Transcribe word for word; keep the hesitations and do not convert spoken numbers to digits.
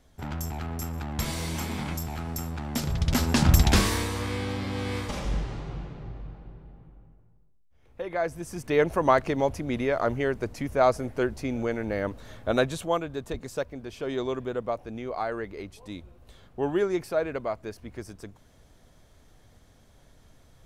Hey guys, this is Dan from I K Multimedia. I'm here at the two thousand thirteen Winter NAMM, and I just wanted to take a second to show you a little bit about the new iRig H D. We're really excited about this because it's a